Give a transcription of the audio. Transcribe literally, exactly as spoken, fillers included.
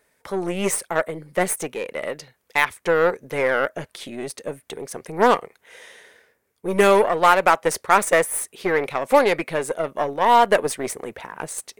Police are investigated after they're accused of doing something wrong. We know a lot about this process here in California because of a law that was recently passed